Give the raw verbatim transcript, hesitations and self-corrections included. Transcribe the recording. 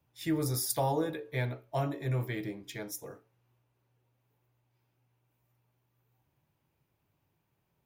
He was a stolid and uninnovating chancellor.